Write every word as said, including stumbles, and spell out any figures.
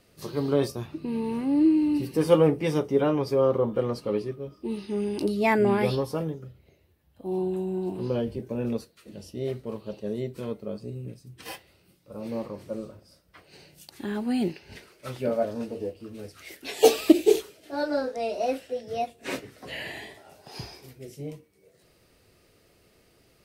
Por ejemplo esta. Mm. Si usted solo empieza a tirar, no se va a romper las cabecitas. Uh-huh. Y ya no y hay. Ya no salen. Oh. Hombre, hay que ponerlos así, por jateadito, otro así, así. Para no romperlas. Ah, bueno. Hay que agarrar un poco de aquí. ¿No? Solo de este y este. Que sí.